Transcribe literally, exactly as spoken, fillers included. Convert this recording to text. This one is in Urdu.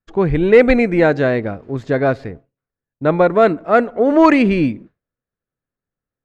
اس کو ہلنے بھی نہیں دیا جائے گا اس جگہ سے. نمبر ون ان عمرہ،